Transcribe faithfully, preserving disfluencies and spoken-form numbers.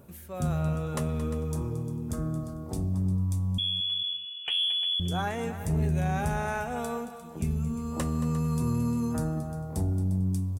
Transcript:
follows. Life without you